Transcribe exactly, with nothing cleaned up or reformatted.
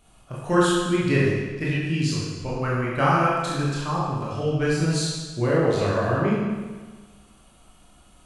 Of course, we did it, did it easily, but when we got up to the top of the whole business, where was our army?